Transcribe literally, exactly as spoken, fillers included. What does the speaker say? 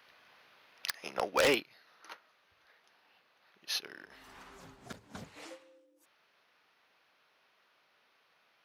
Ain't no way. Yes, sir.